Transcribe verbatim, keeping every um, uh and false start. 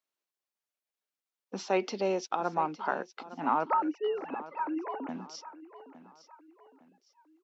The site today is Audubon Park, and Audubon